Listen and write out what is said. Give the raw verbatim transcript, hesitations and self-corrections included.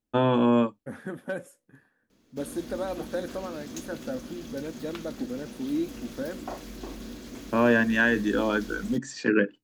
اه اه. بس بس انت بقى مختلف طبعا عن الجيزه، انت في بنات جنبك وبنات فوقيك وفاهم. اه يعني عادي، اه ميكس شغال.